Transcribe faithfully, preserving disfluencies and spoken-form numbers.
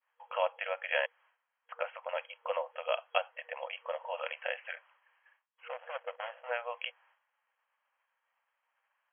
変わってるわけじゃないですか。そこのいっこの音が合っててもいっこのコードに対する。そうするとベースの動き